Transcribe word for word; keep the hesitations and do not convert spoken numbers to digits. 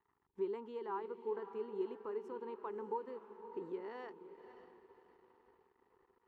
விலங்கியல் ஆய்வுக்கூடத்தில் எலி பரிசோதனை பண்ணும்போது ஐய